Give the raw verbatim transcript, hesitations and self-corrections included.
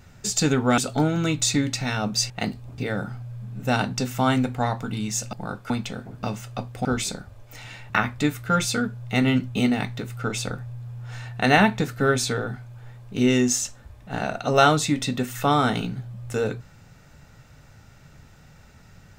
To the right, there's only two tabs and here that define the properties of our pointer of a cursor. Active cursor and an inactive cursor. An active cursor is uh, allows you to define the